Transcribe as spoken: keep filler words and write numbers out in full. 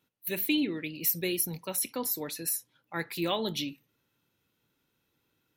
The theory is based on classical sources, archaeology.